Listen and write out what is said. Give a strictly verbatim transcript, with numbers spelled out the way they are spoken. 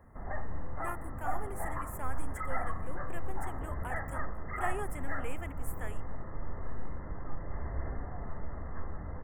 నాకు కావలసినవి సాధించుకోవడంలో ప్రపంచంలో అర్థం, ప్రయోజనం లేవనిపిస్తాయి.